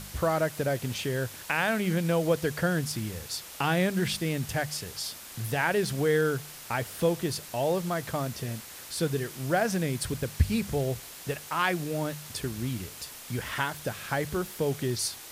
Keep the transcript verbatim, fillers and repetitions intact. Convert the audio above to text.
product that I can share. I don't even know what their currency is. I understand Texas. That is where I focus all of my content so that it resonates with the people that I want to read it. You have to hyper focus